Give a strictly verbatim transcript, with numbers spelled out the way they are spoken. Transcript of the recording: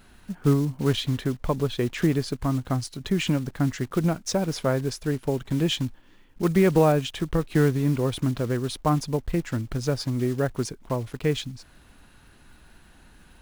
who, wishing to publish a treatise upon the constitution of the country, could not satisfy this threefold condition, would be obliged to procure the endorsement of a responsible patron possessing the requisite qualifications.